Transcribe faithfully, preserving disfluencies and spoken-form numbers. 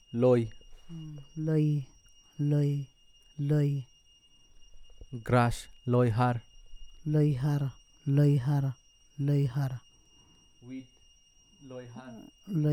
Lôi. Lôi. Lôi. Lôi. Grass. Lôi har. Lôi har. Lôi har. Lôi har. Wheat. Lôi har.